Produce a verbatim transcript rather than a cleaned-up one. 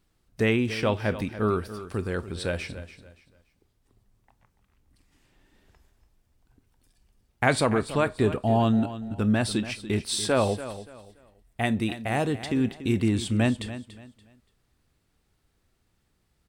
They shall have the earth for their possession. As I reflected on the message itself and the attitude it is meant